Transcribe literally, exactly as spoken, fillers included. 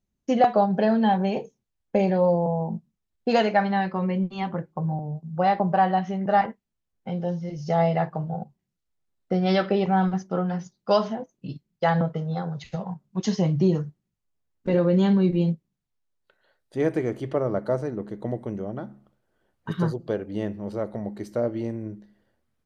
Sí la compré una vez, pero fíjate que a mí no me convenía porque como voy a comprar la central, entonces ya era como, tenía yo que ir nada más por unas cosas y ya no tenía mucho, mucho sentido, pero venía muy bien. Fíjate que aquí para la casa y lo que como con Joana está Ajá. súper bien, o sea, como que está bien,